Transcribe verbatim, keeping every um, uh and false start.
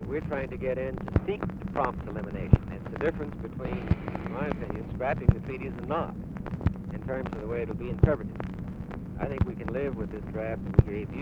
We're trying to get in to seek prompt elimination. It's the difference between, in my opinion, scrapping the treaties and not, in terms of the way it'll be interpreted. I think we can live with this draft that we gave you.